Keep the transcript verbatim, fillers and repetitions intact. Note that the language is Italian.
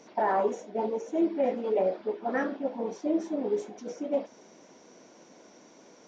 Price venne sempre rieletto con ampio consenso nelle successive